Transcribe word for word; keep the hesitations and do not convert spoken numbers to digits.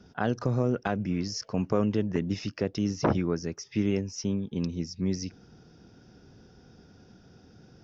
Alcohol abuse compounded the difficulties he was experiencing in his music career.